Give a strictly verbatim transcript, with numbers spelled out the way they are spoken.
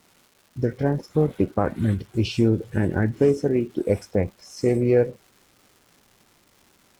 The Transport Department issued an advisory to expect severe